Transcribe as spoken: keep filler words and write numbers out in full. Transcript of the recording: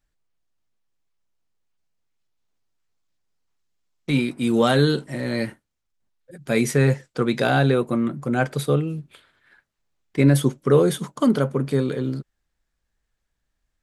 Y, igual eh, países tropicales o con, con harto sol tiene sus pros y sus contras, porque el, el